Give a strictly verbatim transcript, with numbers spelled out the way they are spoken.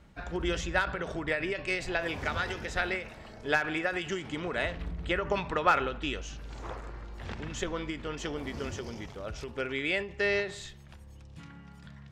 curiosidad, pero juraría que es la del caballo que sale la habilidad de Yui Kimura, ¿eh? Quiero comprobarlo, tíos. Un segundito, un segundito, un segundito. A los supervivientes.